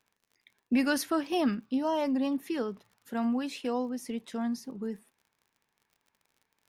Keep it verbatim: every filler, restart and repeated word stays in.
Because for him you are a green field, from which he always returns with.